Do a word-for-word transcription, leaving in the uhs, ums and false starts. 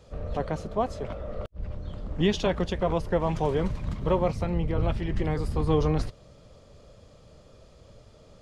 Taka sytuacja. Jeszcze jako ciekawostkę wam powiem, browar San Miguel na Filipinach został założony